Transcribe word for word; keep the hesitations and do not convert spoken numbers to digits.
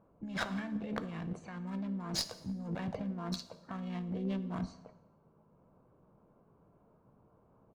میخواهند بگویند زمان ماست، نوبت ماست، آینده ماست.